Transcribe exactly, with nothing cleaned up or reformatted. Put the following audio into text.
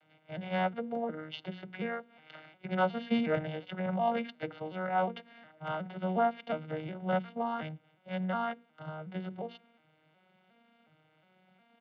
and have the borders disappear. You can also see here in the histogram all these pixels are out uh, to the left of the left line and not uh, visible.